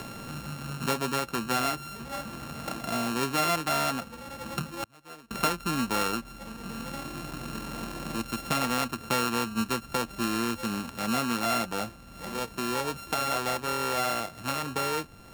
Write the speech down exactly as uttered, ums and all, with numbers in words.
double-decker bus. Uh, there's a lot of uh, parking brake, which is kind of antiquated and difficult to use and, and unreliable. With the old style leather uh, hand brake,